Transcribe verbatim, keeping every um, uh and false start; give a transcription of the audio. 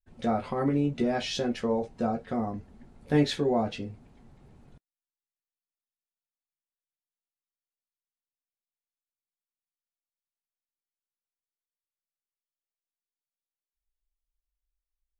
dot harmony dash central dot com. Thanks for watching.